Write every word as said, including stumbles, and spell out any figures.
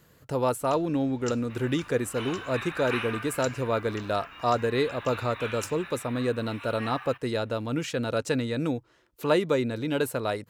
ಅಥವಾ ಸಾವು ನೋವುಗಳನ್ನು ದೃಢೀಕರಿಸಲು ಅಧಿಕಾರಿಗಳಿಗೆ ಸಾಧ್ಯವಾಗಲಿಲ್ಲ, ಆದರೆ ಅಪಘಾತದ ಸ್ವಲ್ಪ ಸಮಯದ ನಂತರ ನಾಪತ್ತೆಯಾದ ಮನುಷ್ಯನ ರಚನೆಯನ್ನು ಫ್ಲೈಬೈನಲ್ಲಿ ನಡೆಸಲಾಯಿತು.